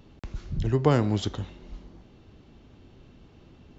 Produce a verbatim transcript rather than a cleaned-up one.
любая музыка